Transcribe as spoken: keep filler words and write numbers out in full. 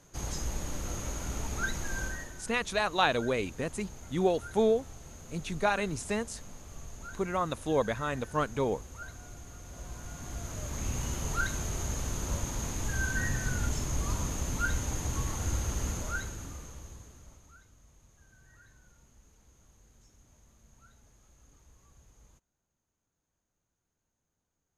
Snatch that light away, Betsy, you old fool. Ain't you got any sense? Put it on the floor behind the front door.